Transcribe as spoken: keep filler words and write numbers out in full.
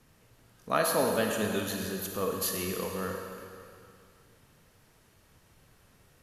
Lysol eventually loses its potency over